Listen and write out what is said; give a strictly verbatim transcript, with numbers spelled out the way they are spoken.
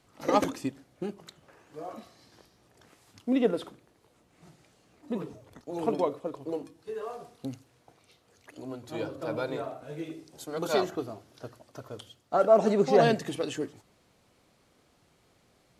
عافاك سيدي مين جلسكم؟ خليك واقف خليك واقف كذا واقف قوم انتوا يا تعبانين اسمعوا بس ايش كذا تكفى تكفى انا بروح اجيبك شيء انت كش بعد شوي